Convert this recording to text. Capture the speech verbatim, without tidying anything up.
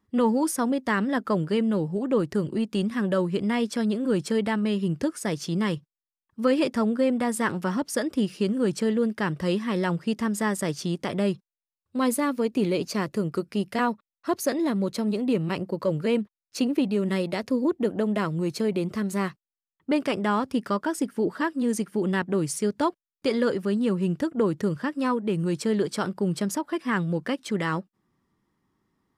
Nổ hũ sáu mươi tám là cổng game nổ hũ đổi thưởng uy tín hàng đầu hiện nay cho những người chơi đam mê hình thức giải trí này. Với hệ thống game đa dạng và hấp dẫn thì khiến người chơi luôn cảm thấy hài lòng khi tham gia giải trí tại đây. Ngoài ra với tỷ lệ trả thưởng cực kỳ cao, hấp dẫn là một trong những điểm mạnh của cổng game, chính vì điều này đã thu hút được đông đảo người chơi đến tham gia. Bên cạnh đó thì có các dịch vụ khác như dịch vụ nạp đổi siêu tốc, tiện lợi với nhiều hình thức đổi thưởng khác nhau để người chơi lựa chọn cùng chăm sóc khách hàng một cách chu đáo.